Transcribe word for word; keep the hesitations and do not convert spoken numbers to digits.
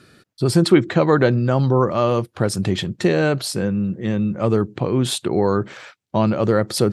So since we've covered a number of presentation tips and in other posts or on other episodes